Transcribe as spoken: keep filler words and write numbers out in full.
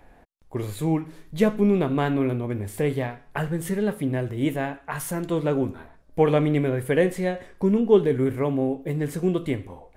Cruz Azul ya pone una mano en la novena estrella al vencer en la final de ida a Santos Laguna, por la mínima diferencia con un gol de Luis Romo en el segundo tiempo.